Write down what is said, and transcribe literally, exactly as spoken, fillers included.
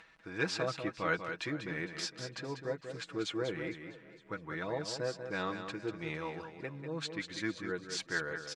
This occupied the two mates until breakfast was ready, when we all sat down to the meal in most exuberant spirits.